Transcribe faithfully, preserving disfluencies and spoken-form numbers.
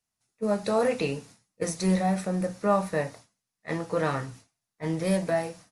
To authority is derived from the Prophet and Quran, and thereby